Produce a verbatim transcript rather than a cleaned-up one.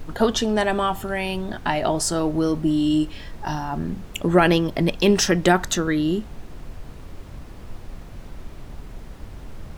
coaching that I'm offering. I also will be um, running an introductory